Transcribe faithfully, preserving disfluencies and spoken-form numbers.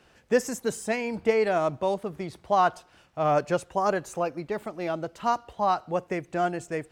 This is the same data on both of these plots, uh, just plotted slightly differently. On the top plot, what they've done is they've